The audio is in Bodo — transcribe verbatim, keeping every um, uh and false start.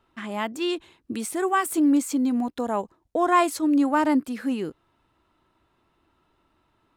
हाया दि बिसोर वाशिं मेसिननि मटराव अराय समनि वारेन्टि होयो।